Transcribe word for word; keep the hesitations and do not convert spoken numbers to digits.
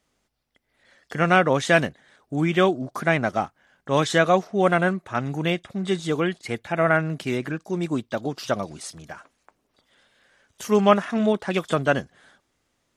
그러나 러시아는 오히려 우크라이나가 러시아가 후원하는 반군의 통제 지역을 재탈환하는 계획을 꾸미고 있다고 주장하고 있습니다. 트루먼 항모 타격 전단은